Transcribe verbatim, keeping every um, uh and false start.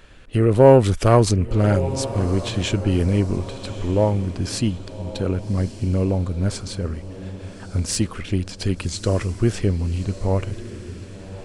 He revolved a thousand plans by which he should be enabled to prolong the deceit until it might be no longer necessary, and secretly to take his daughter with him when he departed.